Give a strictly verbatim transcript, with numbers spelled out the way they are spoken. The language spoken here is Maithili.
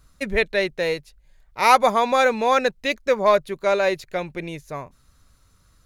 भेटैत अछि। आब हमर मन तिक्त भऽ चुकल अछि कंपनीसँ।